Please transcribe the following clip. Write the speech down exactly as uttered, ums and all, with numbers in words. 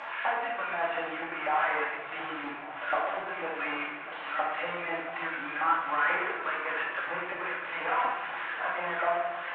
I just imagine U B I as being ultimately a payment to not right. Like, is it basically chaos? I mean, it all